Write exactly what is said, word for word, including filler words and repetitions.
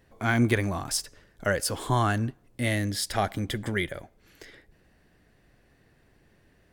I'm getting lost. All right, so Han ends talking to Greedo.